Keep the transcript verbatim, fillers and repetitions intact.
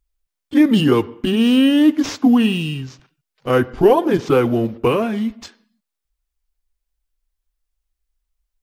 Give me a big squeeze. I promise I won't bite.